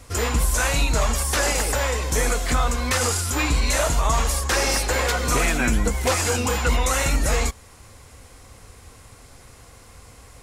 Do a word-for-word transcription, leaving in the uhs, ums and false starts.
Insane, I'm saying. Intercontinental suite, yep, I understand. I know you used to fucking with them lanes.